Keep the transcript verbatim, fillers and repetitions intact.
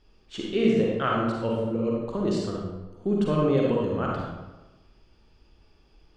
She is the aunt of Lord Coniston, who told me about the matter.